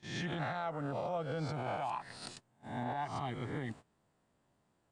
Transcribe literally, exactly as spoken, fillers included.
you have when you're plugged into the dock. That type of thing.